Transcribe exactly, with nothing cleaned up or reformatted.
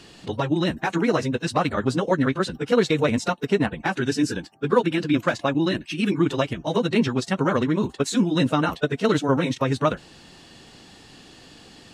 By Wu Lin. After realizing that this bodyguard was no ordinary person, the killers gave way and stopped the kidnapping. After this incident, the girl began to be impressed by Wu Lin. She even grew to like him, although the danger was temporarily removed. But soon Wu Lin found out that the killers were arranged by his brother.